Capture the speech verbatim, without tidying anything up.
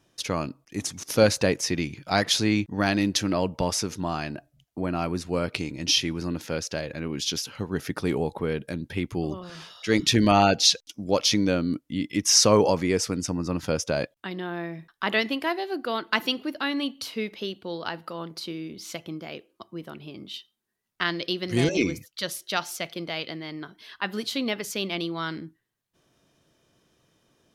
restaurant. It's First Date City. I actually ran into an old boss of mine when I was working and she was on a first date and it was just horrifically awkward and people oh. drink too much. Watching them, it's so obvious when someone's on a first date. I know. I don't think I've ever gone, I think with only two people I've gone to second date with on Hinge. And even really? then it was just, just second date and then I've literally never seen anyone